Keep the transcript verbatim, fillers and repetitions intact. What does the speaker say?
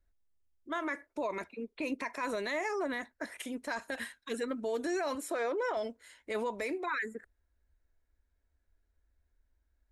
Mas, mas, pô, mas quem, quem tá casando é ela, né? Quem tá fazendo bodas, ela não sou eu, não. Eu vou bem básica.